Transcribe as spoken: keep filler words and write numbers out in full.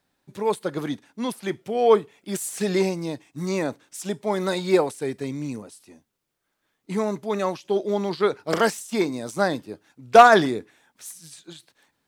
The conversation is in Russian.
просто говорит, ну слепой, исцеление. Нет, слепой наелся этой милости. И он понял, что он уже растение, знаете. Далее